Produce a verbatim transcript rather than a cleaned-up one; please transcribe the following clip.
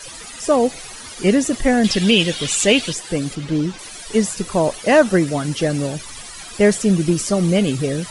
So, it is apparent to me that the safest thing to do is to call everyone General. There seem to be so many here,